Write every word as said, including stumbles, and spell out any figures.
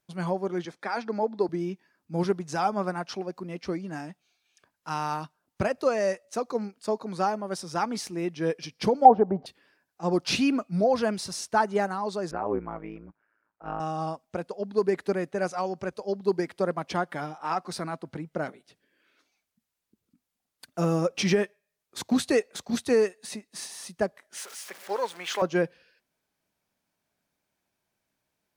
sme hovorili, že v každom období môže byť zaujímavé na človeku niečo iné a preto je celkom, celkom zaujímavé sa zamyslieť, že, že čo môže byť, alebo čím môžem sa stať ja naozaj zaujímavým uh, pre to obdobie, ktoré je teraz, alebo pre to obdobie, ktoré ma čaká a ako sa na to pripraviť. Uh, čiže skúste, skúste si, si tak, si tak porozmýšľať, že